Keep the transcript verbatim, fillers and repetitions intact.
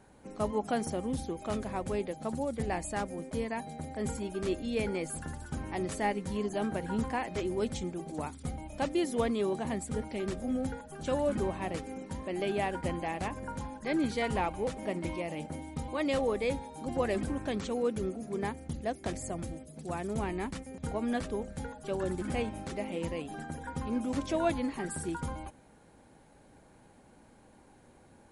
kabo kan saruso kan ga hagwai da kabo da lasabo tera kan sigine E N S a nasar gir zambar hinka da iwaicin duguwa kabi zuwa ne waga hansu ga kai gumu cawo do harai balle yar gandara da Nijar labo ganda gyarai wane wo dai guborai kulkan cawo dinguguna lakkal sambu wani wana gwamnato jawandi kai da hairai in dugu cawojin hanse